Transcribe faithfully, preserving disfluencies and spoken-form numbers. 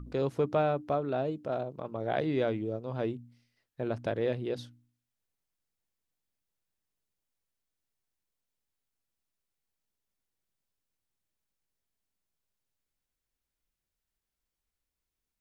quedó fue para hablar y para amagar y ayudarnos ahí en las tareas y eso.